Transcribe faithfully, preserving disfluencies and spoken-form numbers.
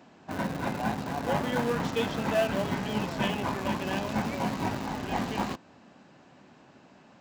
Wherever your workstation's at, all you're doing is standing for like an hour.